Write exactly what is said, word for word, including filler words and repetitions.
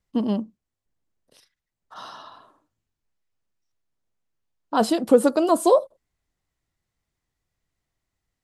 응, 응. 아, 시, 벌써 끝났어?